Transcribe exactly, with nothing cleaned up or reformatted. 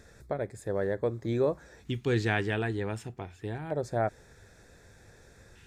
para que se vaya contigo y pues ya, ya la llevas a pasear, o sea,